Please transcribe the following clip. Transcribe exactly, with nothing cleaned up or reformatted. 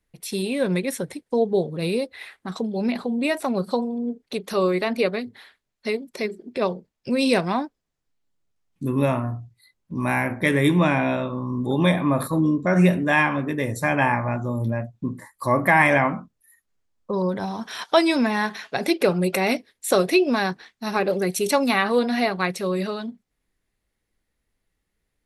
Trí rồi mấy cái sở thích vô bổ đấy ấy, mà không bố mẹ không biết xong rồi không kịp thời can thiệp ấy, thấy thấy cũng kiểu nguy hiểm lắm. Đúng rồi, mà cái đấy mà bố mẹ mà không phát hiện ra mà cứ để sa đà vào rồi là khó cai lắm. Ừ đó. Ơ nhưng mà bạn thích kiểu mấy cái sở thích mà là hoạt động giải trí trong nhà hơn hay là ngoài trời hơn?